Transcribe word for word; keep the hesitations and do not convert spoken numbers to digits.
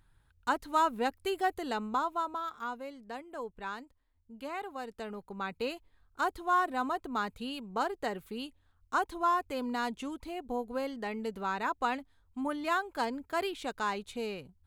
અથવા વ્યક્તિગત લંબાવવામાં આવેલ દંડ ઉપરાંત ગેરવર્તણૂક માટે અથવા રમતમાંથી બરતરફી અથવા તેમના જૂથે ભોગવેલ દંડ દ્વારા પણ મૂલ્યાંકન કરી શકાય છે.